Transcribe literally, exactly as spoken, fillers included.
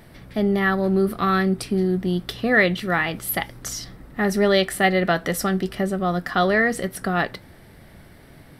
And now we'll move on to the carriage ride set. I was really excited about this one because of all the colors. It's got